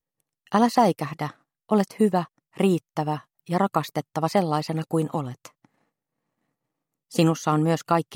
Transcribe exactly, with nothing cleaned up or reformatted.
Älä säikähdä, olet hyvä, riittävä ja rakastettava sellaisena kuin olet. Sinussa on myös kaikki